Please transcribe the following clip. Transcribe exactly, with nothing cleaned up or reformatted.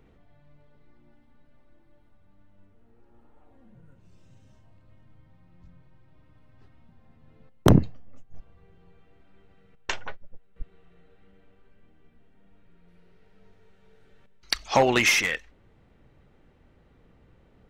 Holy shit.